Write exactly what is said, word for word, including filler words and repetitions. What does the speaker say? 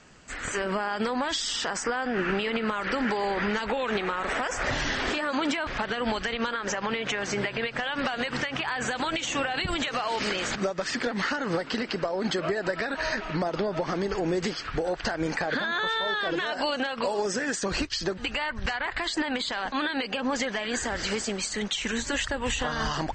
و نامش اصلا میانی مردم با نگورنی معروف است که همونجا پدر و مادر من هم زمان اونجا زندگی میکردن و میگفتن که از زمان شوروی اونجا به آب نیست. و به فکرم هر وکیلی که به اونجا بیاد اگر مردم با همین امیدی با آب تامین کردن خوشحال کردن نگو نگو آوازه صاحب شده دیگر درکش نمیشه. اونم میگم حاضر در این سرجویسی میستون چی روز داشته باشه.